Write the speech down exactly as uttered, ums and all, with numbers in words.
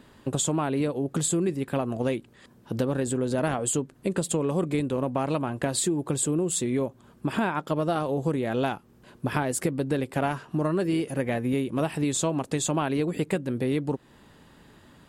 Soomaaliya uu kalsoonidii kala noqday. Haddaba ra'iisul wasaaraha cusub inkastoo la horgeyn doono baarlamaanka si uu kalsooni u siiyo maxaa caqabadaha oo hor yaala maxaa iska bedeli kara muranadii ragaadiyay madaxdii soo martay Soomaaliya wixii ka dambeeyay